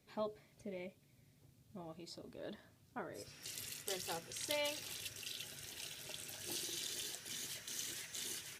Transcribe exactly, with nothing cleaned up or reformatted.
help today. Oh, he's so good. All right, rinse out the sink.